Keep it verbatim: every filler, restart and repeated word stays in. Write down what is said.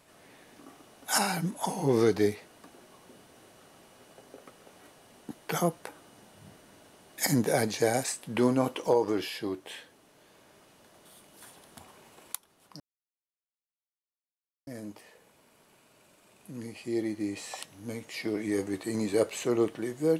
arm over the top and adjust. Do not overshoot. And here it is. Make sure everything is absolutely vertical.